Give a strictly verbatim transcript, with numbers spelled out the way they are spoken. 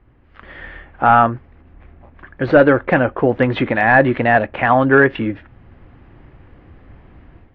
Um, there's other kind of cool things you can add. You can add a calendar if you've